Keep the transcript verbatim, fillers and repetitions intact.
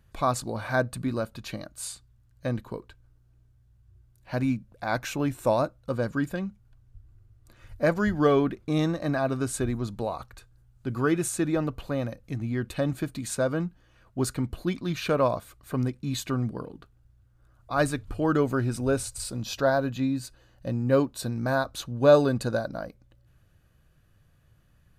possible had to be left to chance." End quote. Had he actually thought of everything? Every road in and out of the city was blocked. The greatest city on the planet in the year ten fifty-seven was completely shut off from the Eastern world. Isaac pored over his lists and strategies and notes and maps well into that night.